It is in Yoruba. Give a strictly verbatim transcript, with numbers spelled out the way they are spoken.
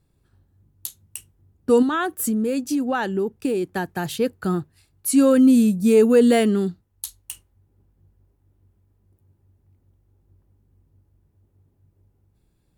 Tòmátì méjì wà lókè tàtàṣé kan tí ó ní igi ewé lẹ́nu.